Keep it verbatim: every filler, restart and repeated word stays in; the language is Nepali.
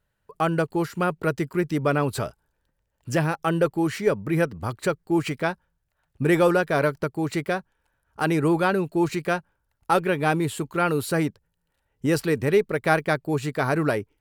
अण्डकोशमा प्रतिकृति बनाउँछ जहाँ अण्डकोशीय बृहत् भक्षक कोशिका, मृगौलाका रक्त कोशिका अनि रोगाणु कोशिका अग्रगामी शुक्राणुसहित यसले धेरै प्रकारका कोशिकाहरूलाई